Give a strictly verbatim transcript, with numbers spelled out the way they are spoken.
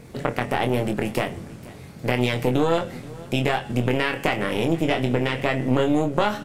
perkataan yang diberikan. Dan yang kedua, tidak dibenarkan, nah, ini tidak dibenarkan mengubah